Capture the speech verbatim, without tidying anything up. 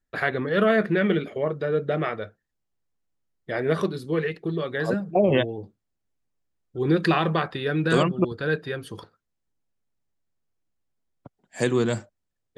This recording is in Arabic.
حاجه، ما ايه رايك نعمل الحوار ده ده, ده مع ده؟ يعني ناخد اسبوع العيد كله اجازه والله يعني. و... ونطلع اربع ايام طب دهب أنا- وثلاث ايام سخنه. حلو ده.